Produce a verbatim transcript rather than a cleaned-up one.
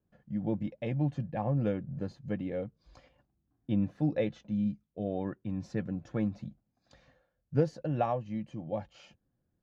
you will be able to download this video in full H D or in seven twenty. This allows you to watch